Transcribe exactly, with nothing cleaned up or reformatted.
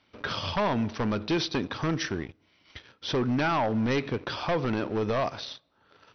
come from a distant country. So now make a covenant with us.